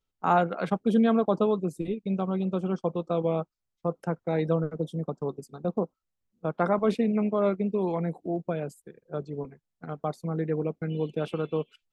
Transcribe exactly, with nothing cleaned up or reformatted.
আর সবকিছু নিয়ে আমরা কথা বলতেছি, কিন্তু আমরা কিন্তু আসলে সততা বা সৎ থাকা এই ধরনের কিছু নিয়ে কথা বলতেছি না। দেখো, আহ, টাকা পয়সা ইনকাম করার কিন্তু অনেক উপায় আছে আহ, জীবনে। পার্সোনালি ডেভেলপমেন্ট বলতে আসলে তো